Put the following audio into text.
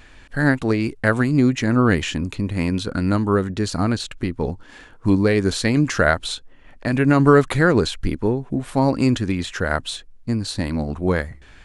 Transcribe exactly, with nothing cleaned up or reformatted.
Apparently, every new generation contains a number of dishonest people who lay the same traps and a number of careless people who fall into these traps in the same old way.